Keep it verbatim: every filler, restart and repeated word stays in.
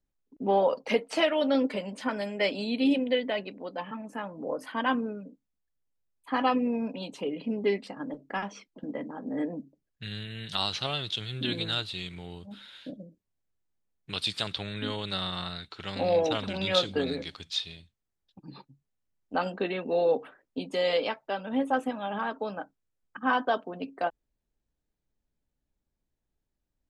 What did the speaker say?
뭐 대체로는 괜찮은데 일이 힘들다기보다 항상 뭐 사람 사람이 제일 힘들지 않을까 싶은데 나는. 음, 아, 사람이 좀 힘들긴 음, 하지. 뭐, 음, 뭐 직장 음. 동료나 그런 어, 사람들 눈치 보는 게 동료들. 그치. 난 그리고 이제 약간 회사 생활 하고 나, 하다 보니까